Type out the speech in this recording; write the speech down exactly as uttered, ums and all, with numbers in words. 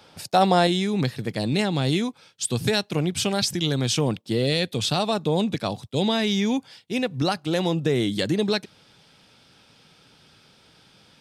επτά Μαΐου μέχρι δεκαεννέα Μαΐου στο Θέατρο Νύψωνα στη Λεμεσόν. Και το Σάββατο δεκαοκτώ Μαΐου είναι Black Lemon Day. Γιατί είναι Black...